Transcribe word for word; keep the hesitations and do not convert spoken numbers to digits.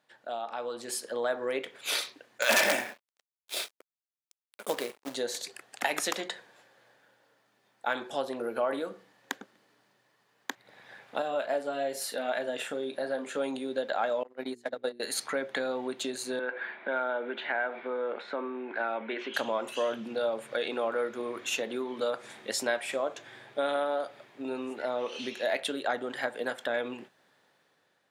uh, I will just elaborate. Okay, just exit it. I'm pausing Regardio. Uh, as I uh, as I show you, as I'm showing you that I already set up a script uh, which is uh, uh, which have uh, some uh, basic commands for the in order to schedule the a snapshot. Uh, uh, actually, I don't have enough time